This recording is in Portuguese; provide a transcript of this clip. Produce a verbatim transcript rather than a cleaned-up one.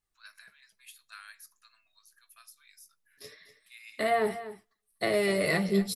até mesmo estudar escutando música, eu faço isso. Porque É, é, a gente